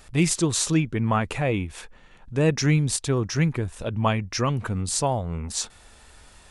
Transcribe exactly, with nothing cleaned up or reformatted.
They still sleep in my cave, their dreams still drinketh at my drunken songs.